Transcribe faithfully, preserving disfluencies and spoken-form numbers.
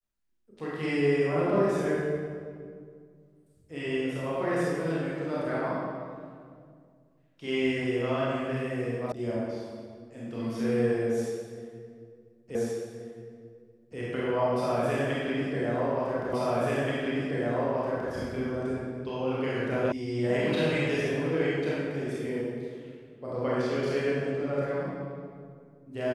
Porque van a aparecer, eh, o sea, va a aparecer un elemento en la trama que va a venir de, más, digamos. Entonces, es, eh, pero va- o sea, ese elemento inesperado va a estar, pre- o sea, ese elemento inesperado va a estar presente durante todo lo que resta de la. Y hay mucha gente, según lo que hay mucha gente dice que cuando apareció ese elemento en la trama, ya